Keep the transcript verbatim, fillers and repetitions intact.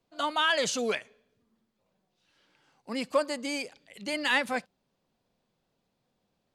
normale Schuhe. Und ich konnte die, denen einfach